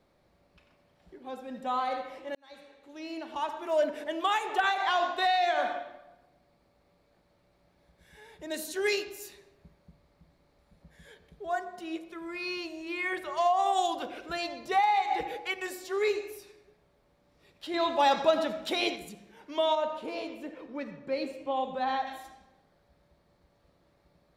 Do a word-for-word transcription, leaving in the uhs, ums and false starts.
Your husband died in a nice, clean hospital, and, and mine died out there in the streets. twenty-three years old, lay dead in the streets, killed by a bunch of kids, ma kids with baseball bats.